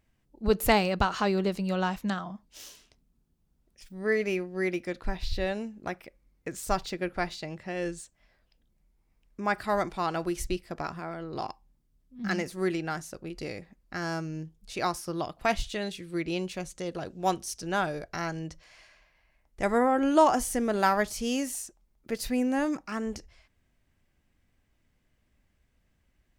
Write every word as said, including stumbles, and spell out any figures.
would say about how you're living your life now? It's really, really good question. Like, it's such a good question because my current partner, we speak about her a lot. Mm-hmm. And it's really nice that we do. Um, she asks a lot of questions. She's really interested, like wants to know. And there are a lot of similarities between them. And